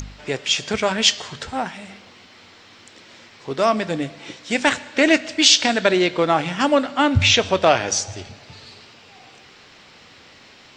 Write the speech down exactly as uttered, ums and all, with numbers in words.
بیاد پیش تو راهش کوتاهه. خدا میدونه یه وقت دلت میشکنه برای یه گناهی، همون آن پیش خدا هستی.